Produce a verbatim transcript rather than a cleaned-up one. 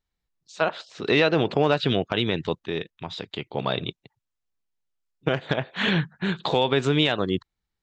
そら普通、いや、でも友達も仮免取ってました、結構前に。神戸済みやのに